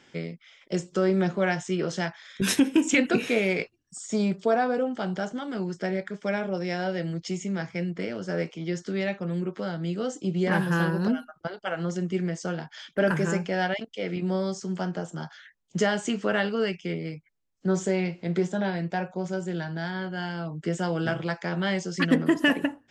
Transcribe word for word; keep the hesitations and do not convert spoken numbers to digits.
estoy mejor así. O sea, siento que si fuera a ver un fantasma, me gustaría que fuera rodeada de muchísima gente, o sea, de que yo estuviera con un grupo de amigos y viéramos algo Ajá, paranormal para no sentirme sola, pero que se ajá. quedara en que vimos un fantasma. Ya si fuera algo de que, no sé, empiezan a aventar cosas de la nada o empieza a volar la cama, eso sí no me gustaría.